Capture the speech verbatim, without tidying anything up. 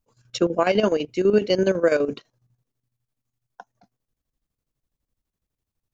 to why don't we do it in the road?